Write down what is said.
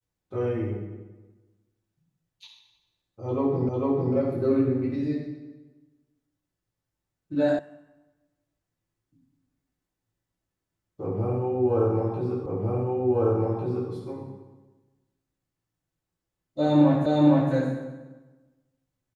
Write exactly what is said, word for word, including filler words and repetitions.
طيب، هل هو كان هل هو كان بيلعب في الدوري الإنجليزي؟ طب هل هو معتزل طب هل هو معتزل أصلا؟